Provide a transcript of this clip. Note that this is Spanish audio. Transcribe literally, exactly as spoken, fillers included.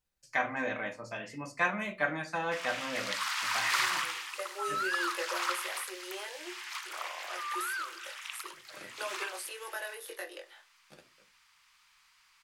carne de res, o sea, decimos carne, carne asada, carne de res. O sea, es muy rica cuando se hace bien, no, exquisita, sí. No, yo no sirvo para vegetariana.